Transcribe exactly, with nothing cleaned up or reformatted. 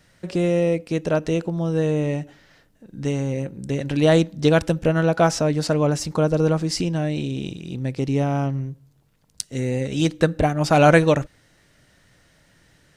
que, que traté como de, de, de en realidad ir, llegar temprano a la casa. Yo salgo a las cinco de la tarde de la oficina y, y me quería eh, ir temprano, o sea, a la hora que corresponde.